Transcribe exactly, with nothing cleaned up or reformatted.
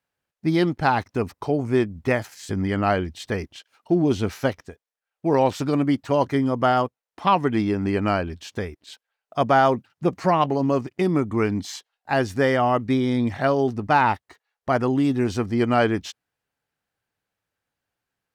the impact of COVID deaths in the United States, who was affected. We're also going to be talking about poverty in the United States, about the problem of immigrants as they are being held back by the leaders of the United States.